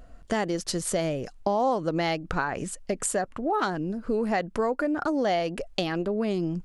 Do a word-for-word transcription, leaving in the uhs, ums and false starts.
That is to say, all the magpies except one who had broken a leg and a wing.